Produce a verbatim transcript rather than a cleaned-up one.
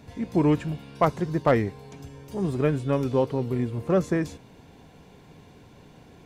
E por último, Patrick Depailler, um dos grandes nomes do automobilismo francês,